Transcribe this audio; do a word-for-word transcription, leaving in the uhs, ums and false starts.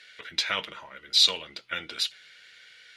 in Taubenheim in Solent and Enders.